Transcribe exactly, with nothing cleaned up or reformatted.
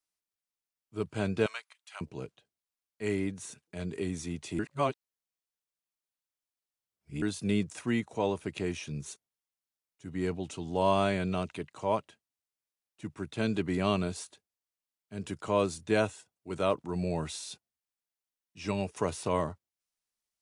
The Pandemic Template, AIDS and A Z T. Years need three qualifications: to be able to lie and not get caught, to pretend to be honest, and to cause death without remorse. Jean Frassard.